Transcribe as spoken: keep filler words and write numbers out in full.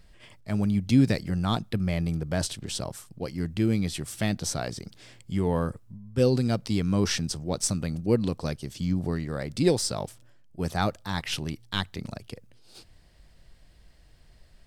And when you do that, you're not demanding the best of yourself. What you're doing is you're fantasizing. You're building up the emotions of what something would look like if you were your ideal self without actually acting like it.